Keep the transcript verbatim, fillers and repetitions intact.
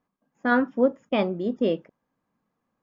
Some foods can be taken.